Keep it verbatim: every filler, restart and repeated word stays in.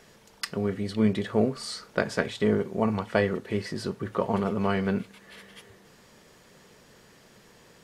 with his wounded horse. That's actually one of my favourite pieces that we've got on at the moment.